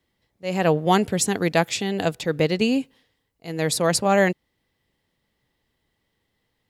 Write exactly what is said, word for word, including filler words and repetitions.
They had a one percent reduction of turbidity in their source water.